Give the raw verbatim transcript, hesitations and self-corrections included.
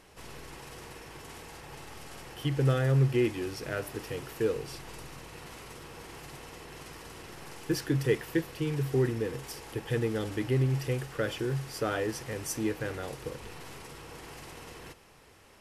Keep an eye on the gauges as the tank fills. This could take fifteen to forty minutes, depending on beginning tank pressure, size, and C F M output.